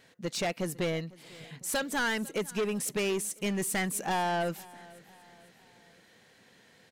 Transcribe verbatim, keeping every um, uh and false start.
the check has been. Sometimes it's giving space in the sense of